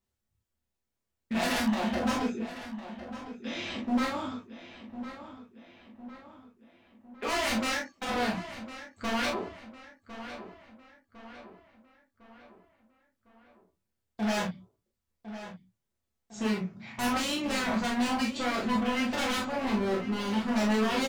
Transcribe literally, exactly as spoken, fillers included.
No, ajá, ajá. Sí, a mí, me, o sea, me han dicho, mi primer trabajo me, me, me dijo mi amigo, oye,